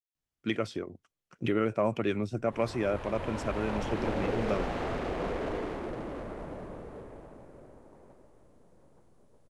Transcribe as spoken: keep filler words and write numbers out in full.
Explicación. Yo creo que estamos perdiendo esa capacidad para pensar de nosotros mismos también.